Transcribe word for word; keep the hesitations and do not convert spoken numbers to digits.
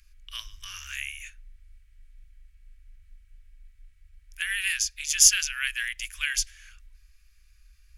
a lie. There it is. He just says it right there. He declares